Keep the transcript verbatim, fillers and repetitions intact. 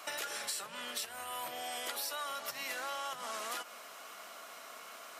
समझाऊं साथिया।